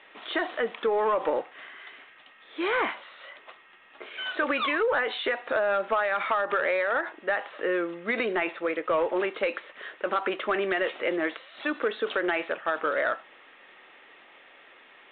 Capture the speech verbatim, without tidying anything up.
just adorable. Yes. So we do uh, ship uh, via Harbor Air. That's a really nice way to go. Only takes the puppy twenty minutes, and they're super, super nice at Harbor Air.